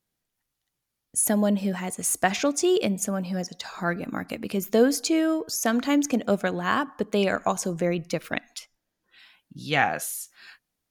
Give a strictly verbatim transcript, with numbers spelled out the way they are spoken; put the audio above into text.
someone who has a specialty and someone who has a target market, because those two sometimes can overlap, but they are also very different. Yes.